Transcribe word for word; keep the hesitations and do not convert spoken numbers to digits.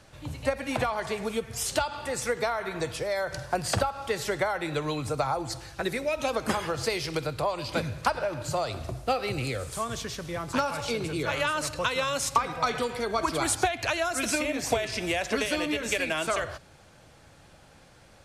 Deputy Doherty, will you stop disregarding the chair and stop disregarding the rules of the House? And if you want to have a conversation with the Taoiseach, have it outside, not in here. Taoiseach should be answering not in here. I asked. I asked. I, I don't care what. With you respect, asked. I asked Resume the same question yesterday and I didn't get an answer. Sir.